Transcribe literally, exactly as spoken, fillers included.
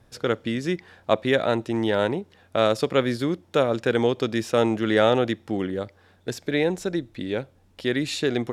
Scorapisi a Pia Antignani, uh, sopravvissuta al terremoto di San Giuliano di Puglia. L'esperienza di Pia chiarisce l'importanza